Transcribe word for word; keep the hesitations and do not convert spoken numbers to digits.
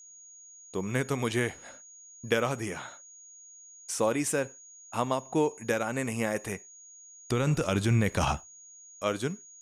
तुमने तो मुझे डरा दिया। सॉरी सर, हम आपको डराने नहीं आए थे। तुरंत अर्जुन ने कहा। अर्जुन?